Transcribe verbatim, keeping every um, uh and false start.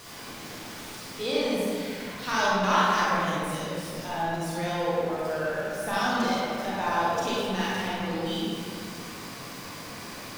is how not apprehensive uh, this rail worker sounded about taking that kind of leap.